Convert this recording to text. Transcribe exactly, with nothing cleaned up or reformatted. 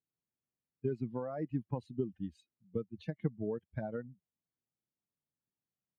There's a variety of possibilities, but the checkerboard pattern